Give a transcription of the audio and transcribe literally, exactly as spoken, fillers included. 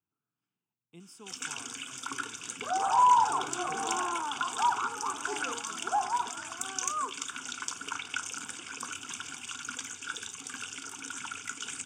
Insofar as